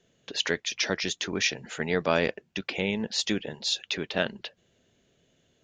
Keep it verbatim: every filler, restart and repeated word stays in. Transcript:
District charges tuition for nearby Duquesne students to attend.